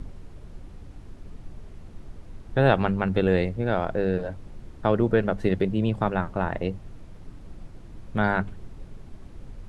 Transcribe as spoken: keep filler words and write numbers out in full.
ก็แบบมันมันไปเลยพี่ก็เออเขาดูเป็นแบบศิลปินที่มีความหลากหลายมาก